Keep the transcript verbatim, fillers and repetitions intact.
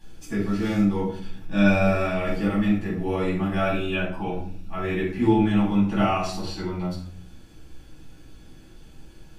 stai facendo, eh, chiaramente puoi magari, ecco, avere più o meno contrasto a seconda